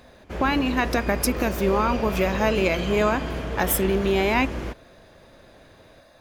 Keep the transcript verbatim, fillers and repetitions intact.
kwani hata katika viwango vya hali ya hewa asilimia yake